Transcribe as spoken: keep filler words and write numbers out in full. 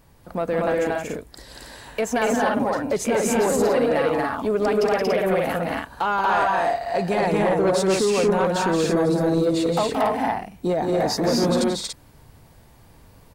Mother, Mother not true. It's not, it's not important. It's not it's important now. now. You would like, you to, would get like to get away from that. Uh, again, again, whether it's true or not true is not the issue. Okay. Yeah, yes. Yeah.